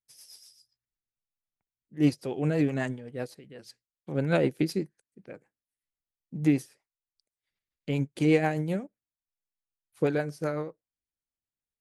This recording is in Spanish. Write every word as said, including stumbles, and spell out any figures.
Listo, una de un año, ya sé, ya sé. Ponela difícil, ¿qué tal? Dice, ¿en qué año fue lanzado?